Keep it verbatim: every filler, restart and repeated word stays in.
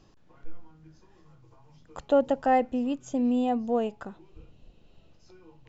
кто такая певица mia boyka